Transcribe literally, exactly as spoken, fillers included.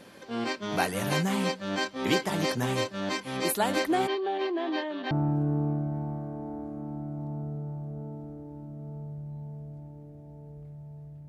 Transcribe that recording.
Валера Най, Виталик Най и Славик Най.